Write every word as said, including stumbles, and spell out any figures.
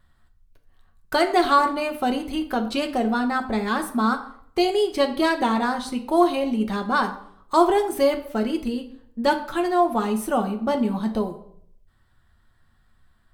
કંદહારને ફરીથી કબજે કરવાના પ્રયાસમાં તેની જગ્યા દારા શિકોહે લીધા બાદ ઔરંગઝેબ ફરીથી દખ્ખણનો વાઇસરોય બન્યો હતો.